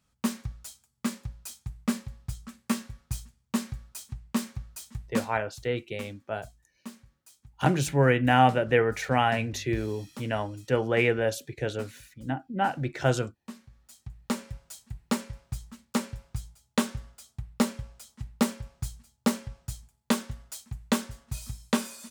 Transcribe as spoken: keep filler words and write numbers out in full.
the Ohio State game, but I'm just worried now that they were trying to, you know, delay this because of not not because of